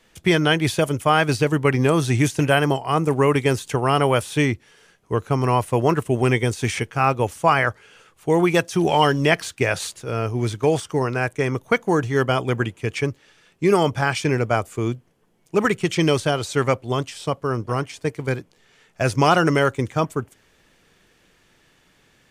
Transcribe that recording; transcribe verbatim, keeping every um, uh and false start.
E S P N ninety-seven point five, as everybody knows, the Houston Dynamo on the road against Toronto F C, who are coming off a wonderful win against the Chicago Fire. Before we get to our next guest, uh, who was a goal scorer in that game, a quick word here about Liberty Kitchen. You know I'm passionate about food. Liberty Kitchen knows how to serve up lunch, supper, and brunch. Think of it as modern American comfort.